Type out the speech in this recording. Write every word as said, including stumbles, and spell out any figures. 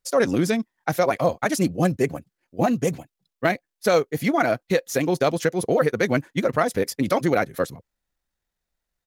started losing, I felt like, oh, I just need one big one, one big one, right? So if you want to hit singles, doubles, triples, or hit the big one, you go to Prize Picks and you don't do what I do, first of all.